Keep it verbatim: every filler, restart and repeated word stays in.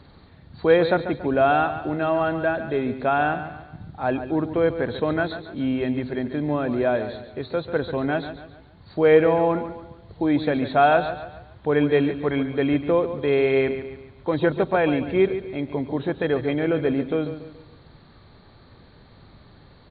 Fue desarticulada una banda dedicada al hurto de personas y en diferentes modalidades. Estas personas fueron judicializadas por el, del, por el delito de concierto para delinquir en concurso heterogéneo de los delitos